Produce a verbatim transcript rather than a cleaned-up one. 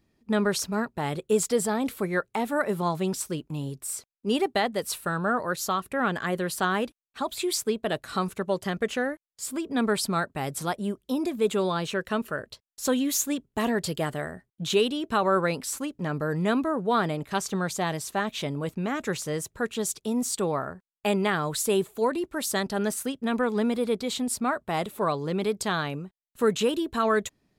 Number Smart Bed is designed for your ever-evolving sleep needs. Need a bed that's firmer or softer on either side? Helps you sleep at a comfortable temperature? Sleep Number Smart Beds let you individualize your comfort, so you sleep better together. J D Power ranks Sleep Number number one in customer satisfaction with mattresses purchased in-store. And now save forty percent on the Sleep Number limited edition Smart Bed for a limited time. For J D Power